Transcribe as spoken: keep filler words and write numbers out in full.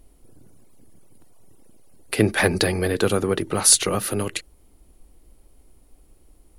Cyn pen deng munud yr oedd wedi blastro a ffynodi.